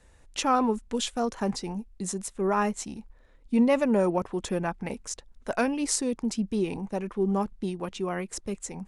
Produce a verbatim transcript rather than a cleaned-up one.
Charm of bushveld hunting is its variety. You never know what will turn up next, the only certainty being that it will not be what you are expecting.